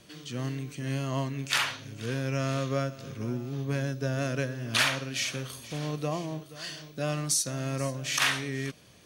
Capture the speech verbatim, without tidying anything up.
جان که آن که برود رو به در عرش خدا در سراشیر